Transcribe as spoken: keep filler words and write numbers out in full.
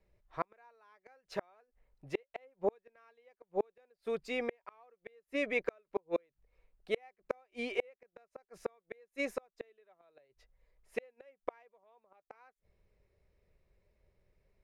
हमरा लागल छल जे एहि भोजनालयक भोजन सूची में आओर बेसी विकल्प होयत, किएक तऽ ई एक दशक सँ बेसी सँ चलि रहल अछि। से नहि पाबि हम हताश